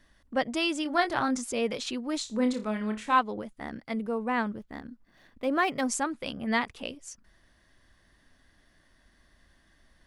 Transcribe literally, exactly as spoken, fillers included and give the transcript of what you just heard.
But Daisy went on to say that she wished Winterbourne would travel with them and go round with them. They might know something in that case.